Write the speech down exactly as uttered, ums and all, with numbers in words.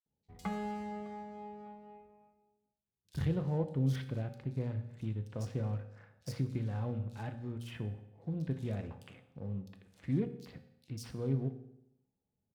Der Kirchenchor Thun-Strätlingen feiert dieses Jahr ein Jubiläum. Er wird schon hundertjährig und führt in zwei Wochen